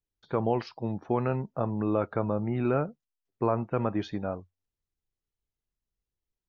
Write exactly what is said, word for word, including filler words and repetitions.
que molts confonen amb la camamil·la, planta medicinal.